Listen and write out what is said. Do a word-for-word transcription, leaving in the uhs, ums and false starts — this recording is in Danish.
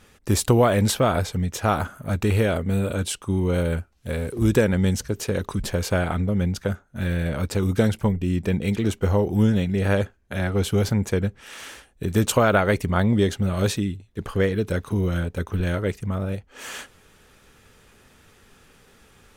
det store ansvar, som I tager, og det her med at skulle øh, uddanne mennesker til at kunne tage sig af andre mennesker, øh, og tage udgangspunkt i den enkeltes behov, uden egentlig at have ressourcerne til det. Det tror jeg, der er rigtig mange virksomheder, også i det private, der kunne, der kunne lære rigtig meget af.